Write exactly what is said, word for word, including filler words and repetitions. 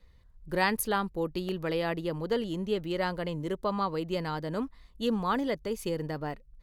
Grand slam போட்டியில் விளையாடிய முதல் இந்திய வீராங்கனை நிருபமா வைத்தியநாதனும் இம்மாநிலத்தைச் சேர்ந்தவர்.